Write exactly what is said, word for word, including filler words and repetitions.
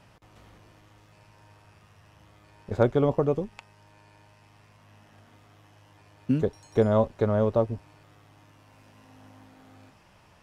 ¿Y sabes qué es lo mejor de todo? ¿Mm? Que, que, no, que no es otaku.